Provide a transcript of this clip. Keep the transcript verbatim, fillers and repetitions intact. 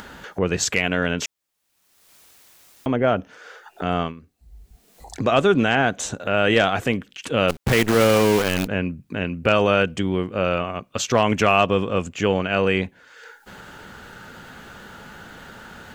or they scan her and it's, oh my God. Um, but other than that, uh, yeah, I think uh, Pedro and, and, and Bella do a, a strong job of, of Joel and Ellie.